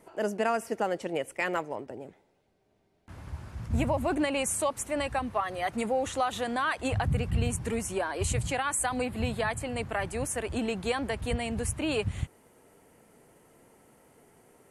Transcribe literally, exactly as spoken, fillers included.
Разбиралась Светлана Чернецкая, она в Лондоне. Его выгнали из собственной компании, от него ушла жена и отреклись друзья. Еще вчера самый влиятельный продюсер и легенда киноиндустрии